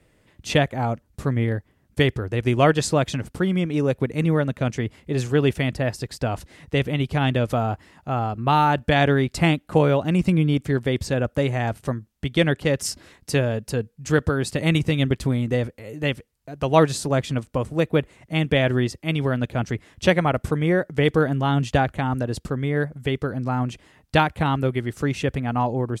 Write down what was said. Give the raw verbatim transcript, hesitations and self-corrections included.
check out Premier Vapor. They have the largest selection of premium e-liquid anywhere in the country. It is really fantastic stuff. They have any kind of uh, uh, mod, battery, tank, coil, anything you need for your vape setup. They have, from beginner kits to to drippers to anything in between. They have they have the largest selection of both liquid and batteries anywhere in the country. Check them out at premier vapor and lounge dot com. That is premier vapor and lounge dot com. They'll give you free shipping on all orders